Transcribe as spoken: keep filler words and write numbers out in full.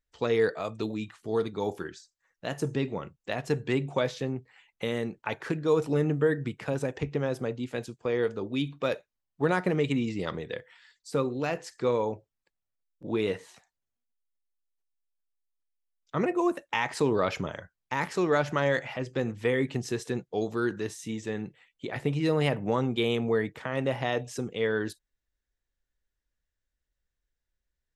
player of the week for the Gophers? That's a big one. That's a big question. And I could go with Lindenberg because I picked him as my defensive player of the week, but we're not going to make it easy on me there. So let's go with, I'm going to go with Axel Rushmeyer. Axel Rushmeyer has been very consistent over this season. He, I think he's only had one game where he kind of had some errors.